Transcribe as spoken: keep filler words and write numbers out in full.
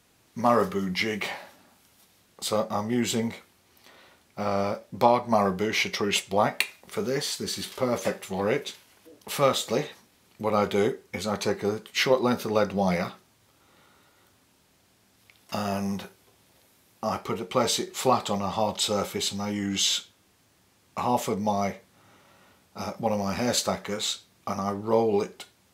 marabou jig. So I'm using uh, barred marabou chartreuse black for this. This is perfect for it. Firstly, what I do is I take a short length of lead wire and I put it, place it flat on a hard surface, and I use half of my uh, one of my hair stackers and I roll it